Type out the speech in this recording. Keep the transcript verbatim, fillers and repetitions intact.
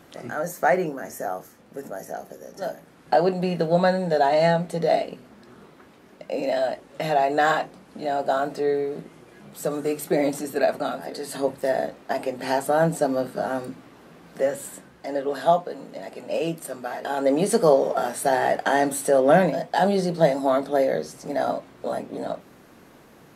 I was fighting myself with myself at that time. Look, I wouldn't be the woman that I am today, you know, had I not, you know, gone through some of the experiences that I've gone through. I just hope that I can pass on some of um, this, and it'll help, and, and I can aid somebody. On the musical uh, side, I'm still learning. I'm usually playing horn players, you know, like, you know,